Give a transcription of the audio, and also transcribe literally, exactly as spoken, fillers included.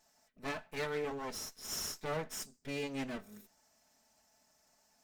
that aerialist starts being in a